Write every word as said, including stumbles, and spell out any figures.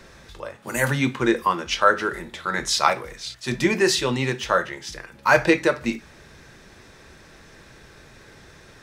display whenever you put it on the charger and turn it sideways. To do this, you'll need a charging stand. I picked up the